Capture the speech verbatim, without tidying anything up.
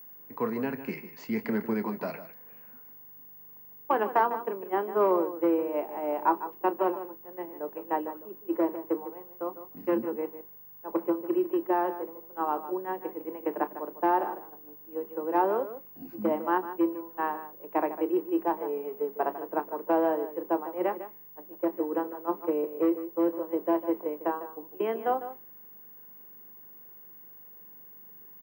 ¿Coordinar qué? Si es que me puede contar. Bueno, estábamos terminando de eh, ajustar todas las cuestiones de lo que es la logística en este momento, ¿cierto? Que es una cuestión crítica. Tenemos una vacuna que se tiene que transportar a los dieciocho grados y que además tiene unas características de, de, para ser transportada de cierta manera, así que asegurándonos que es, todos esos detalles se están cumpliendo.